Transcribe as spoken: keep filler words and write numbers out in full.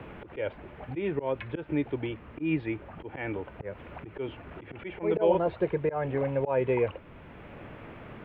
to cast. These rods just need to be easy to handle. Yeah. Because if you fish from we the boat... We don't want that sticking behind you in the way, do you?